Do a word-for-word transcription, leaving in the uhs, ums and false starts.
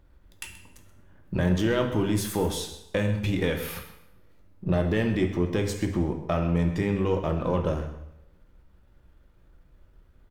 Nigerian Police Force (N P F) na dem dey protect people and maintain law and order.